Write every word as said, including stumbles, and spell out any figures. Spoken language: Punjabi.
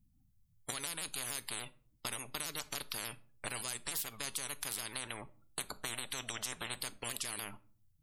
ਉਹਨਾਂ ਨੇ ਕਿਹਾ ਕਿ ਪਰੰਪਰਾ ਦਾ ਅਰਥ ਹੈ ਰਵਾਇਤੀ ਸੱਭਿਆਚਾਰਕ ਖਜ਼ਾਨੇ ਨੂੰ ਇੱਕ ਪੀੜ੍ਹੀ ਤੋਂ ਦੂਜੀ ਪੀੜ੍ਹੀ ਤੱਕ ਪਹੁੰਚਾਉਣਾ।